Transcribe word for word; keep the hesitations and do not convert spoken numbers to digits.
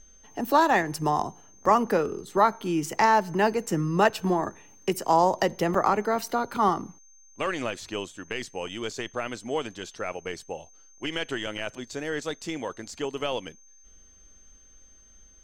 And Flatiron's Mall, Broncos, Rockies, Avs, Nuggets, and much more. It's all at denver autographs dot com. Learning life skills through baseball, U S A Prime is more than just travel baseball. We mentor young athletes in areas like teamwork and skill development.